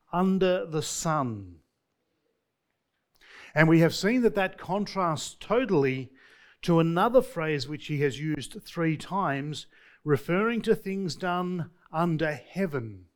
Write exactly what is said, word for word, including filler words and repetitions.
under the sun. And we have seen that that contrasts totally to another phrase which he has used three times, referring to things done under heaven.